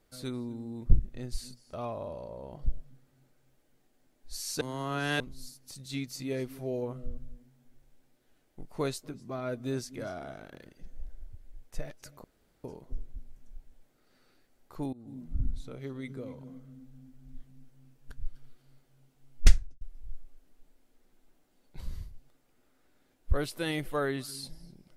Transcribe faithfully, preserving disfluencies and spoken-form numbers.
to install sounds to G T A four requested by this guy. Tactical. Cool. So here we go. First thing first,